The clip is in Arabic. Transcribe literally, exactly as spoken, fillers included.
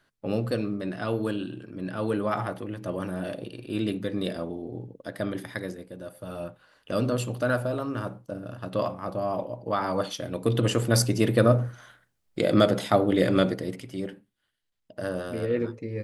وممكن من اول من اول وقعه هتقول لي طب انا ايه اللي يجبرني او اكمل في حاجه زي كده. فلو انت مش مقتنع فعلا هت... هتقع هتقع وقعه وحشه يعني. وكنت بشوف ناس كتير كده، يا اما بتحول يا اما بتعيد كتير. آه، بيعيدوا كتير.